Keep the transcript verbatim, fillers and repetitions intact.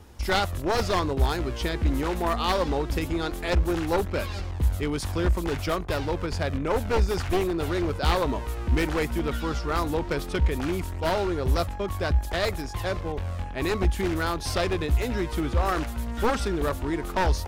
Draft was on the line with champion Yomar Alamo taking on Edwin Lopez. It was clear from the jump that Lopez had no business being in the ring with Alamo. Midway through the first round, Lopez took a knee following a left hook that tagged his temple, and in between rounds cited an injury to his arm, forcing the referee to call